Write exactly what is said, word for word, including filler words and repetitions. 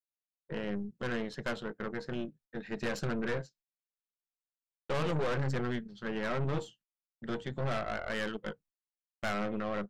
eh, bueno, en ese caso creo que es el, el G T A San Andreas, todos los jugadores hacían lo mismo, o sea, llegaban dos, dos chicos allá al lugar, pagaban una hora.